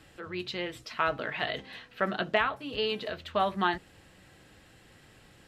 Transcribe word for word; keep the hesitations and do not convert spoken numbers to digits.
reaches toddlerhood. From about the age of twelve months